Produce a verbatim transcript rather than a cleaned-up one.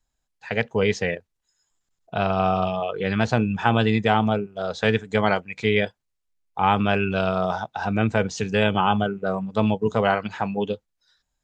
حاجات كويسه يعني. آه يعني مثلا محمد هنيدي عمل آه، صعيدي في الجامعه الامريكيه، عمل آه، همام في امستردام، عمل آه، رمضان مبروك ابو العالمين حموده.